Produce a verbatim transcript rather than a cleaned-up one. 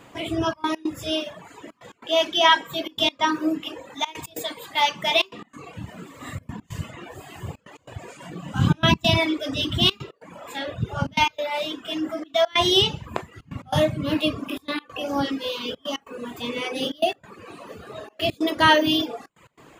कृष्ण भगवान से कह के आपसे भी कहता हूँ कि लाइक से सब्सक्राइब करें और हमारे चैनल को देखें और बेल आइकन को भी दबाइए और नोटिफिकेशन आपके मोबाइल में आएगी, आपको मचा ना देंगे। कृष्ण का भी